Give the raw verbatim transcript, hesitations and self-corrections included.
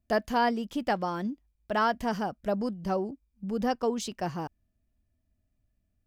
ತಥಾ ಲಿಖಿತವಾನ್ ಪ್ರಾತಃ ಪ್ರಬುದ್ಧೌ ಬುಧಕೌಶಿಕಃ।